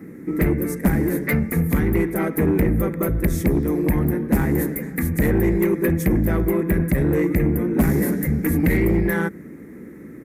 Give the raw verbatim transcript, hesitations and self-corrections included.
Till the sky, find it hard to live, but the shoe don't wanna die. Telling you the truth, I wouldn't tell you no liar. It may not